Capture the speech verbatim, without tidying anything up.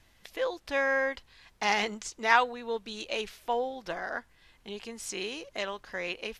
filtered, and now we will be a folder, and you can see it'll create a